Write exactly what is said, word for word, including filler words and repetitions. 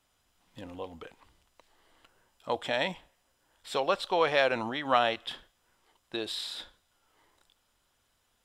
in a little bit. Okay, so let's go ahead and rewrite this